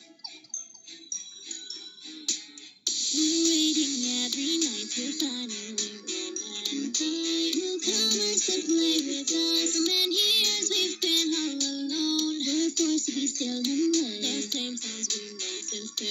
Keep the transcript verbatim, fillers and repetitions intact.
Still in love. Those same songs we made since